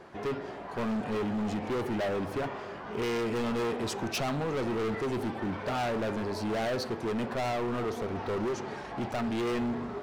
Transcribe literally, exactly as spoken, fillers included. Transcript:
con el municipio de Filadelfia, eh, en donde escuchamos las diferentes dificultades, las necesidades que tiene cada uno de los territorios y también